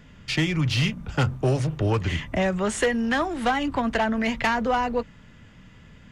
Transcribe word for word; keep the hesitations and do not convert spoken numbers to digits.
cheiro de ovo podre. É, você não vai encontrar no mercado água